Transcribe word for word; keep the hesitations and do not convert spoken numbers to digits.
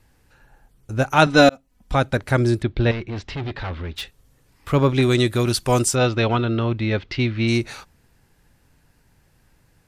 The other part that comes into play is T V coverage. Probably when you go to sponsors, they want to know, do you have T V?